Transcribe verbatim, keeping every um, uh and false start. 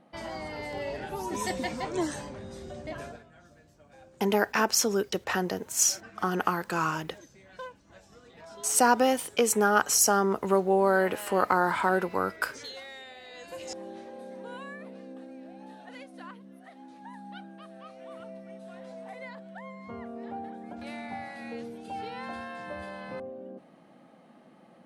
and our absolute dependence on our God. Sabbath is not some reward for our hard work.